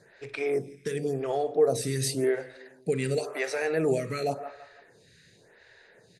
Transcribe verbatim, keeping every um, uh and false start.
de que terminó, por así decir, poniendo las piezas en el lugar para la